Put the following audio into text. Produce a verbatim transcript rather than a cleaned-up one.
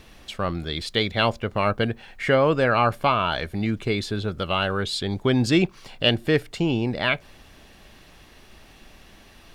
From the state health department show there are five new cases of the virus in Quincy and fifteen active.